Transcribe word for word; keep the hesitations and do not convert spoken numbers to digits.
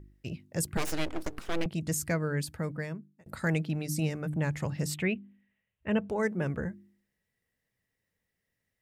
as president of the Carnegie Discoverers Program at Carnegie Museum of Natural History, and a board member